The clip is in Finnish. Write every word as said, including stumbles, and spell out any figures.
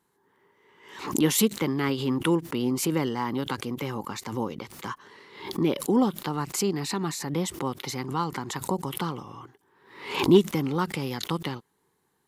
Jos sitten näihin tulppiin sivellään jotakin tehokasta voidetta, ne ulottavat siinä samassa despoottisen valtansa koko taloon. Niiden lakeja toteutetaan.